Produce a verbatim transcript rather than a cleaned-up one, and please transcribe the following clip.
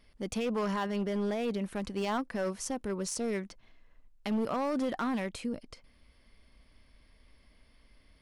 The table having been laid in front of the alcove, supper was served, and we all did honor to it.